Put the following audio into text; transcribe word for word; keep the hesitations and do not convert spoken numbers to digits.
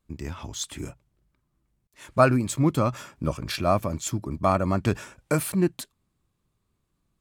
der Haustür. Balduins Mutter, noch in Schlafanzug und Bademantel, öffnet